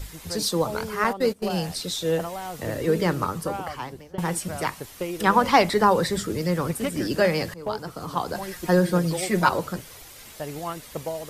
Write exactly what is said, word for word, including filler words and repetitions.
支持我们。他最近其实呃有点忙，走不开，没办法请假。然后他也知道我是属于那种自己一个人也可以玩得很好的，他就说你去吧，我可能。